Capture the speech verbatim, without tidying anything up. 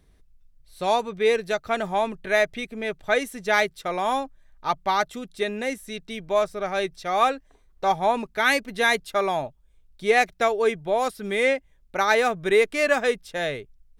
सब बेर जखन हम ट्रैफिकमे फँसि जाइत छलहुँ आ पाछू चेन्नई सिटी बस रहैत छल तऽ हम काँपि जाइत छलहुँ किएक तँ ओहि बसमे प्रायः ब्रेके रहैत छै।